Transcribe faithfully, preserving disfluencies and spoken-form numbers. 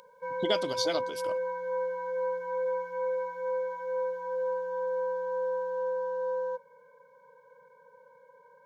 怪我とかしなかったですか？